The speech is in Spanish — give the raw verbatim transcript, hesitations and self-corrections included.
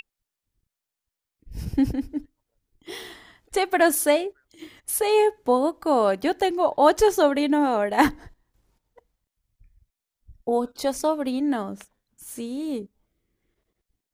Che, pero seis, seis es poco. Yo tengo ocho sobrinos ahora. Ocho sobrinos. Sí.